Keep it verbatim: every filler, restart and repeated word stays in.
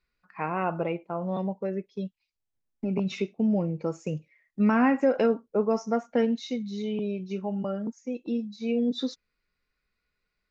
cabra e tal, não é uma coisa que me identifico muito, assim. Mas eu, eu, eu gosto bastante de, de romance e de um